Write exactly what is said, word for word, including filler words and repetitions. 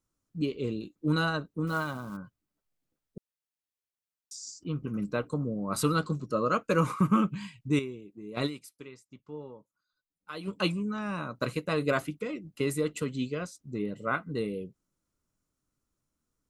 y el, una, una implementar como hacer una computadora, pero de, de AliExpress, tipo, hay, un, hay una tarjeta gráfica que es de ocho gigas de RAM, de